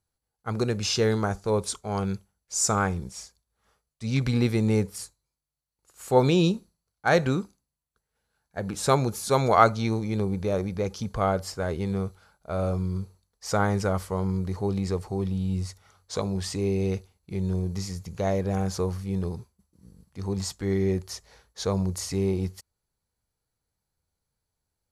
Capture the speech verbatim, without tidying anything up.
I'm going to be sharing my thoughts on signs. Do you believe in it? For me, I do. I be, some would some will argue, you know, with their with their key parts that, you know, um, signs are from the holies of holies. Some will say, you know, this is the guidance of, you know, the Holy Spirit. Some would say it's